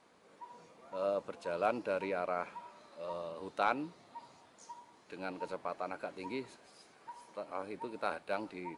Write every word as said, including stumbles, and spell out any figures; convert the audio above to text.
e, berjalan dari arah e, hutan dengan kecepatan agak tinggi. Setelah itu kita hadang di